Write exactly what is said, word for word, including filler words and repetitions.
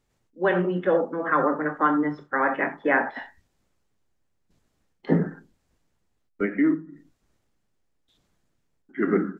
when we don't know how we're going to fund this project yet. Thank you. Jim,